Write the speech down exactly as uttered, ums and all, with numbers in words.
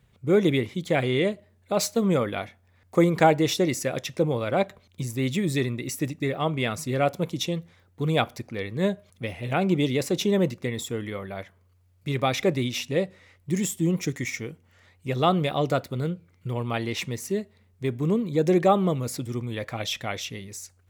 Böyle bir hikayeye rastlamıyorlar. Coen kardeşler ise açıklama olarak izleyici üzerinde istedikleri ambiyansı yaratmak için bunu yaptıklarını ve herhangi bir yasa çiğnemediklerini söylüyorlar. Bir başka deyişle dürüstlüğün çöküşü, yalan ve aldatmanın normalleşmesi ve bunun yadırganmaması durumuyla karşı karşıyayız.